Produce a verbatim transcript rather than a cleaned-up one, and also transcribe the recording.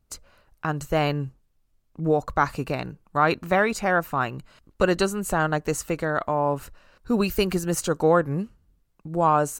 and then walk back again, right? Very terrifying. But it doesn't sound like this figure of who we think is Mister Gordon was